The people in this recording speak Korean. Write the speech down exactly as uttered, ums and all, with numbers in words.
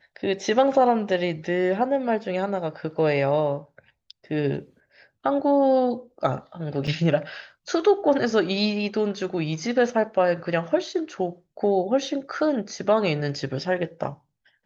그 지방 사람들이 늘 하는 말 중에 하나가 그거예요. 그 한국, 아, 한국이 아니라 수도권에서 이 돈 주고 이 집에 살 바엔 그냥 훨씬 좋고 훨씬 큰 지방에 있는 집을 살겠다.